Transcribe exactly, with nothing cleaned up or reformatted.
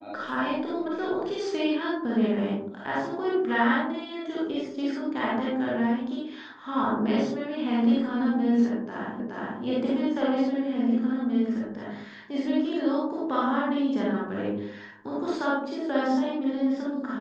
खाएँ तो मतलब उनकी सेहत बने रहे। ऐसा कोई ब्रांड नहीं है जो इस चीज़ को कैटर कर रहा है कि हाँ, मेस में भी हेल्दी खाना मिल सकता है या टिफ़िन सर्विस में भी हेल्दी खाना मिल सकता है, जिसमें कि लोग को बाहर नहीं जाना पड़े। उनको सब चीज़ वैसा ही मिले जैसा वो